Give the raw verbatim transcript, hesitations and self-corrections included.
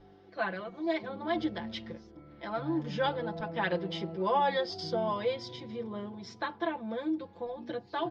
Claro, ela não é, ela não é didática. Ela não joga na tua cara do tipo, olha só, este vilão está tramando contra tal